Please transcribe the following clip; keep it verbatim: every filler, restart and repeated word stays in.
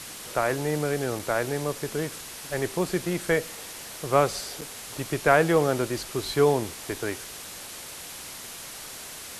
Teilnehmerinnen und Teilnehmer betrifft, eine positive, was die Beteiligung an der Diskussion betrifft.